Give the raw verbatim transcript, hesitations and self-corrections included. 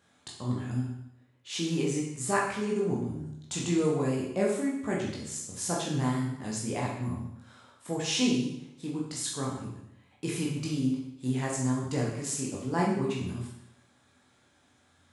on her. She is exactly the woman to do away every prejudice of such a man as the Admiral, for she he would describe, if indeed he has now delicacy of language enough,